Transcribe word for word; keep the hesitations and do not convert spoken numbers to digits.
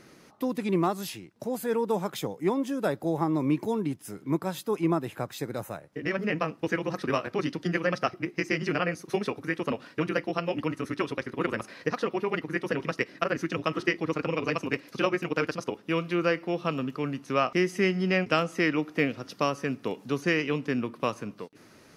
倒的に貧しい。厚生労働白書、よんじゅう代後半の未婚率、昔と今で比較してください。令和にねん版厚生労働白書では、当時直近でございました平成にじゅうななねん総務省国税調査のよんじゅう代後半の未婚率の数値を紹介するところでございます。白書の公表後に国税調査におきまして、新たに数値の補完として公表されたものがございますので、そちらをベースにお答えをいたしますと、よんじゅう代後半の未婚率は、平成にねん男性 ろくてんはちパーセント、女性 よんてんろくパーセント。